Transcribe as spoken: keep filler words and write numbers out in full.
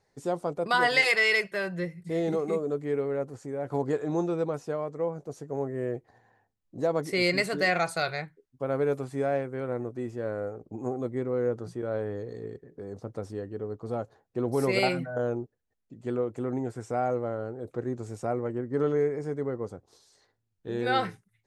que sean Más fantásticas. alegre directamente. Sí, no, no, no quiero ver atrocidades. Como que el mundo es demasiado atroz, entonces como que ya para que, Sí, en si- eso si- tenés razón, ¿eh? para ver atrocidades veo las noticias. No, no quiero ver atrocidades eh, en fantasía, quiero ver cosas que los buenos Sí, ganan, que, que lo- que los niños se salvan, el perrito se salva, quiero, quiero leer ese tipo de cosas. Eh, no.